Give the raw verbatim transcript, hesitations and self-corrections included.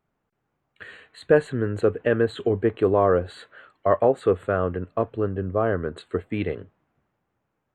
Specimens of Emys orbicularis are also found in upland environments for feeding.